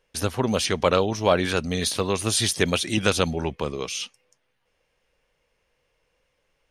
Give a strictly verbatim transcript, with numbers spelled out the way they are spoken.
És de formació per a usuaris, administradors de sistemes i desenvolupadors.